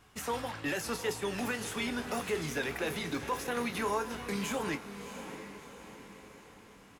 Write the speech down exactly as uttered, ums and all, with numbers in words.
décembre, l'association Move and Swim organise avec la ville de Port-Saint-Louis-du-Rhône une journée